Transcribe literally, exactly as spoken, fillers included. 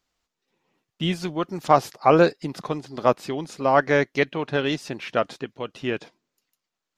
Diese wurden fast alle ins Konzentrationslager Ghetto Theresienstadt deportiert.